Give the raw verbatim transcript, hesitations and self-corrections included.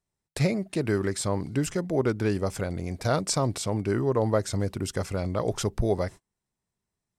tänker du liksom, du ska både driva förändring internt samtidigt som du och de verksamheter du ska förändra också påverkar